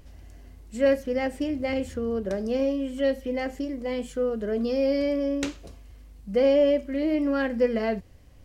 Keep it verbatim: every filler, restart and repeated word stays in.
Je suis la fille d'un chaudronnier, je suis la fille d'un chaudronnier, des plus noirs de la vie.